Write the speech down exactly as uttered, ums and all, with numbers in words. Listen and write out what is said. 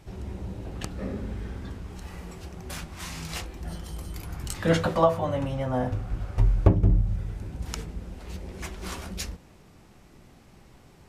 Крышка плафона мининая.